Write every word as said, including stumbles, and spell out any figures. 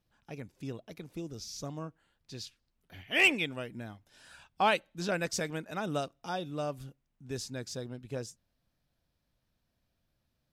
I can feel it. I can feel the summer just hanging right now. All right, this is our next segment, and I love I love this next segment because